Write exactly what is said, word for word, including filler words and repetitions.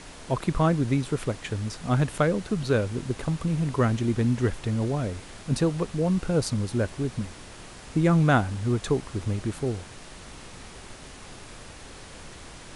Occupied with these reflections, I had failed to observe that the company had gradually been drifting away, until but one person was left with me, the young man who had talked with me before.